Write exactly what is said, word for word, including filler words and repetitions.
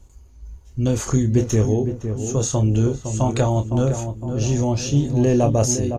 neuf rue Bettéraud, soixante-deux, cent quarante-neuf, Givenchy-lès-la-Bassée